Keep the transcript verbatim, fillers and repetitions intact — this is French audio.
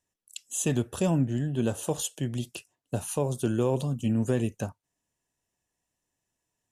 C'est le préambule de la force publique, la force de l'ordre du nouvel État.